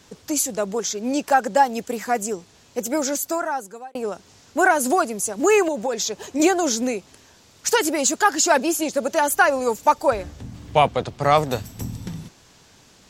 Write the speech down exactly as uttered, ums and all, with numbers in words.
Ты сюда больше никогда не приходил. Я тебе уже сто раз говорила. Мы разводимся, мы ему больше не нужны. Что тебе еще, как еще объяснить, чтобы ты оставил его в покое? Пап, это правда?